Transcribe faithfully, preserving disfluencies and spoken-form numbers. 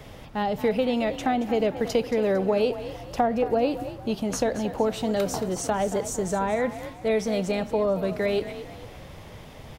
Uh, if you're hitting or trying to hit a particular weight, target weight, you can certainly portion those to the size that's desired. There's an example of a great